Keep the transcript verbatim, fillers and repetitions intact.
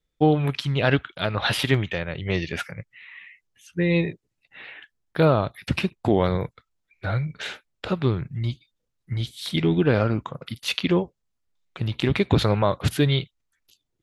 横向きに歩く、あの、走るみたいなイメージですかね。それが、えっと、結構あの、なん、多分に、にキロぐらいあるかな？ いち キロかにキロ結構そのまあ普通に